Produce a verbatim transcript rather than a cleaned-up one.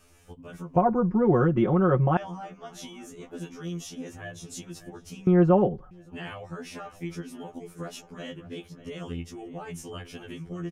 But for Barbara Brewer, the owner of Mile High Munchies, it was a dream she has had since she was fourteen years old. Now, her shop features local fresh bread baked daily to a wide selection of imported